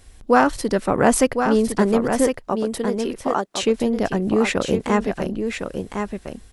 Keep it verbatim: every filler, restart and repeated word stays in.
Wealth to the thoracic Wealth means unlimited opportunity for achieving the unusual in everything.